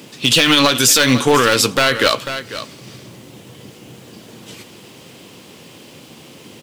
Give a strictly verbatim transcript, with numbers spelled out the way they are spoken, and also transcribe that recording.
He came in like the second quarter as a backup.